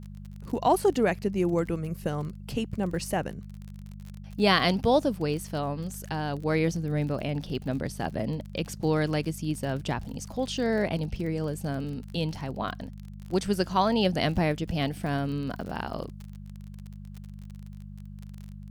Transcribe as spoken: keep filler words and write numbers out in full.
who also directed the award-winning film Cape Number Seven. Yeah, and both of Wei's films, uh, Warriors of the Rainbow and Cape Number Seven, explore legacies of Japanese culture and imperialism in Taiwan, which was a colony of the Empire of Japan from about